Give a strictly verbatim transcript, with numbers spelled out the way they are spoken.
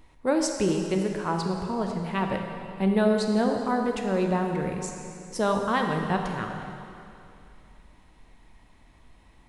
Roast beef is a cosmopolitan habit and knows no arbitrary boundaries, so I went uptown.